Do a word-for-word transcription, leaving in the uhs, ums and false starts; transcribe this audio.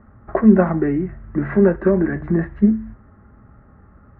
Kundar Bey, le fondateur de la dynastie